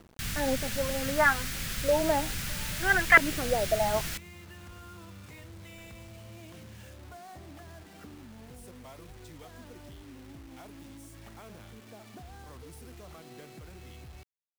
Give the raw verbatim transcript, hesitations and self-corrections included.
อะไรแต่คุณรู้หรือยังรู้ไหมเรื่องนั้นกลายเป็นข่าวใหญ่ไปแล้ว